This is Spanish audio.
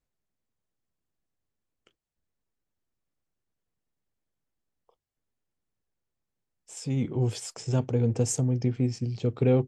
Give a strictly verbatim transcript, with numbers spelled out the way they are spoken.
Sí, uff, es que esa pregunta está muy difícil. Yo creo